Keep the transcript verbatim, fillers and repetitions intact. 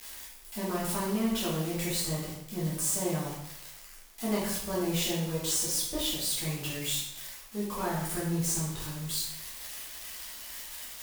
Am I financially interested in its sale? An explanation which suspicious strangers require from me sometimes.